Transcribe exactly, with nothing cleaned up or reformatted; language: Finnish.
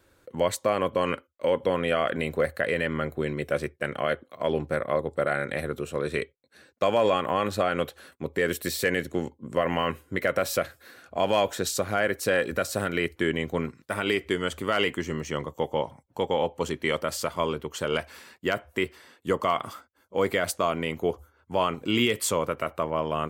vastaanoton oton ja niin kuin ehkä enemmän kuin mitä sitten alunper, alkuperäinen ehdotus olisi tavallaan ansainnut, mutta tietysti se nyt kun varmaan mikä tässä avauksessa häiritsee, tässähän liittyy niin kuin, tähän liittyy myöskin välikysymys, jonka koko, koko oppositio tässä hallitukselle jätti, joka oikeastaan niin kuin vaan lietsoo tätä tavallaan